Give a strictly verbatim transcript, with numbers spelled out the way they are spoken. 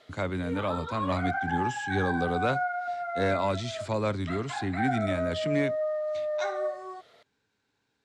Kaybedenlere Allah'tan rahmet diliyoruz. Yaralılara da e, acil şifalar diliyoruz sevgili dinleyenler. Şimdi